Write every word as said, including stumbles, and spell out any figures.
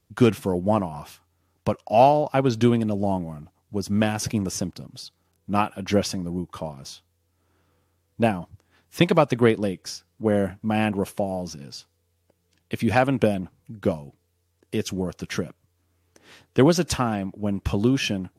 good for a one-off, but all I was doing in the long run was masking the symptoms, not addressing the root cause. Now, think about the Great Lakes, where Niagara Falls is. If you haven't been, go. It's worth the trip. There was a time when pollution